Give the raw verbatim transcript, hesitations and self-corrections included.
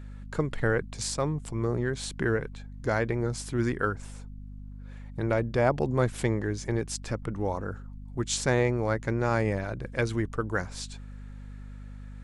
compare it to some familiar spirit guiding us through the earth, and I dabbled my fingers in its tepid water, which sang like a naiad as we progressed.